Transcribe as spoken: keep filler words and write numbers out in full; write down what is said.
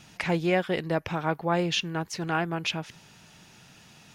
Karriere in der paraguayischen Nationalmannschaft.